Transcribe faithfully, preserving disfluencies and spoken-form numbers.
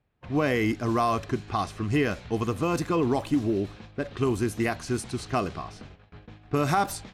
way a route could pass from here over the vertical rocky wall that closes the access to Scarlet Pass. Perhaps